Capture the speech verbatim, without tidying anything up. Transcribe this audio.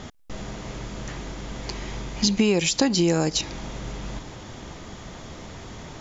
сбер что делать